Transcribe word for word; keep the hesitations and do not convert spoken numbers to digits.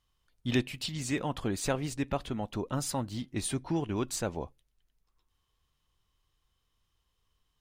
Il est utilisé entre les services départementaux incendie et secours de Haute-Savoie.